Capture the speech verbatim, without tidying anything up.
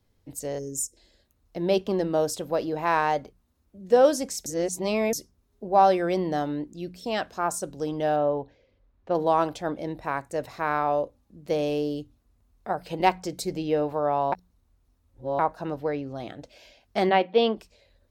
and making the most of what you had. Those experiences, while you're in them, you can't possibly know the long-term impact of how they are connected to the overall outcome of where you land. And I think